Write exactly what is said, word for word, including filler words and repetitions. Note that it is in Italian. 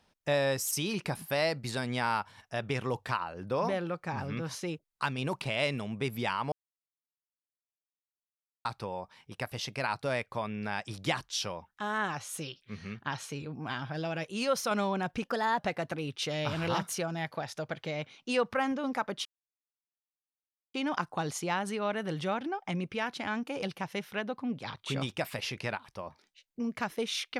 Eh, sì, il caffè bisogna eh, berlo caldo. Berlo caldo, mm-hmm. sì. A meno che non beviamo. Il caffè shakerato è con il ghiaccio. Ah sì, mm-hmm. ah sì. Allora io sono una piccola peccatrice uh-huh. in relazione a questo, perché io prendo un cappuccino a qualsiasi ora del giorno e mi piace anche il caffè freddo con ghiaccio. Quindi il caffè shakerato. Un caffè shakerato.